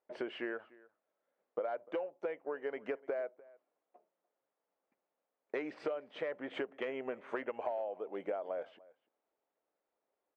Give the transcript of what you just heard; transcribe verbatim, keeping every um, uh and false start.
this year, but I don't think we're going to get that A-Sun championship game in Freedom Hall that we got last year.